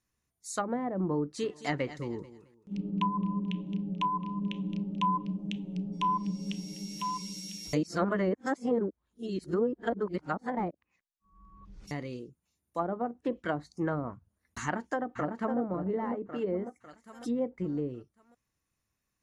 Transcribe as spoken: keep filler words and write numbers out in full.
ସମାରମ୍ଭ ଏବେଠୁ। ପରବର୍ତ୍ତୀ ପ୍ରଶ୍ନ, ଭାରତର ପ୍ରଥମ ମହିଳା ଆଇପିଏସ୍ କିଏ ଥିଲେ?